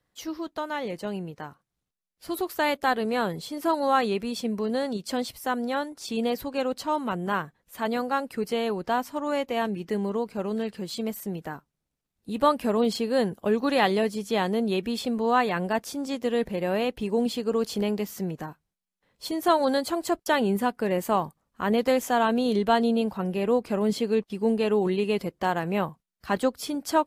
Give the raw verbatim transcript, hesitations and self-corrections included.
추후 떠날 예정입니다. 소속사에 따르면 신성우와 예비 신부는 이천십삼 년 지인의 소개로 처음 만나 사 년간 교제해 오다 서로에 대한 믿음으로 결혼을 결심했습니다. 이번 결혼식은 얼굴이 알려지지 않은 예비 신부와 양가 친지들을 배려해 비공식으로 진행됐습니다. 신성우는 청첩장 인사글에서 아내 될 사람이 일반인인 관계로 결혼식을 비공개로 올리게 됐다라며 가족, 친척,